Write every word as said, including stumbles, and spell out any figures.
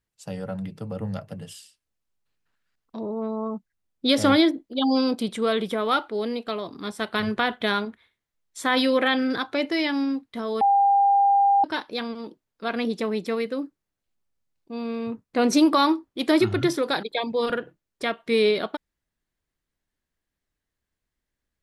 sayuran gitu baru nggak pedes. Oh, ya Kayak soalnya yang dijual di Jawa pun nih kalau masakan Padang, sayuran apa itu yang daun itu, Kak, yang warna hijau-hijau itu, hmm, daun singkong, itu aja pedes Mhm. loh Kak, dicampur cabe apa